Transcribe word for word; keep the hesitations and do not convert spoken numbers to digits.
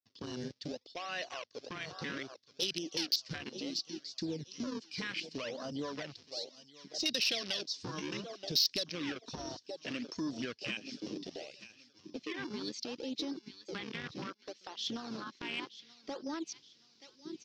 plan to apply our proprietary eighty-eight strategies to improve cash flow on your rentals. See the show notes for a link to schedule your call and improve your cash flow today. If you're a real estate agent, lender, or professional in Lafayette that wants